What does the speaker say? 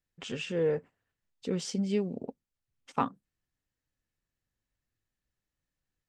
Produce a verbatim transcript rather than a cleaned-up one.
只是就是星期五放。